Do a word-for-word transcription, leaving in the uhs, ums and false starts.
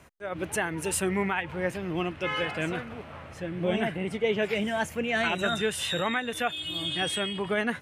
अब चाहिँ हामी चाहिँ शम्भुमा आइपुगेका छौँ वान अफ द बेस्ट होइन शम्भु होइन धेरै छिटो आइसक्यो होइन आज पनि आयो आज जो रमाइलो छ यहाँ शम्भुको होइन